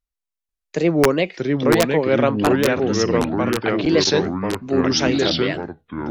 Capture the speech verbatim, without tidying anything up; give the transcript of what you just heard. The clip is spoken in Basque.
Tribu honek Troiako Gerran parte hartu zuen, Akilesen buruzagitzapean.